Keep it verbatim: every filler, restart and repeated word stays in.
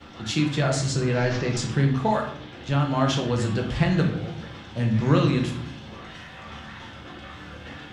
The Chief Justice of the United States Supreme Court. John Marshall was a dependable and brilliant